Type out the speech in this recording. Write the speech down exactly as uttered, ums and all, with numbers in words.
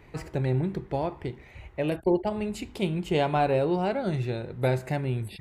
que também é muito pop, ela é totalmente quente, é amarelo laranja, basicamente.